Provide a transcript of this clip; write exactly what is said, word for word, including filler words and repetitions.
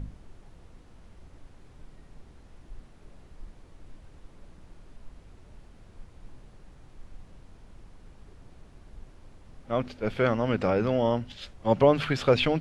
Non, tout à fait, hein, non mais t'as raison, hein. En parlant de frustration,